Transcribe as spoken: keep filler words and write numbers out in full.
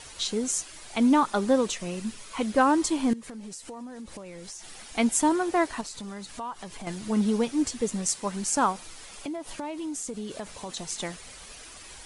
and not a little trade, had gone to him from his former employers, and some of their customers bought of him when he went into business for himself in the thriving city of Colchester.